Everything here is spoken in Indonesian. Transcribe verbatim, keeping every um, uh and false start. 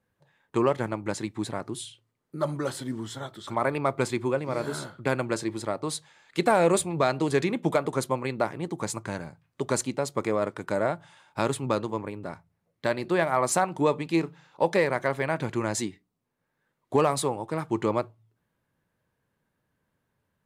Dolar udah enam belas ribu seratus. enam belas ribu seratus. Kemarin lima belas ribu kan lima ratus, ya. Udah enam belas ribu seratus. Kita harus membantu. Jadi ini bukan tugas pemerintah, ini tugas negara. Tugas kita sebagai warga negara harus membantu pemerintah. Dan itu yang alasan gue pikir, oke okay, Raquel Vena udah donasi. Gue langsung, oke okay lah bodo amat.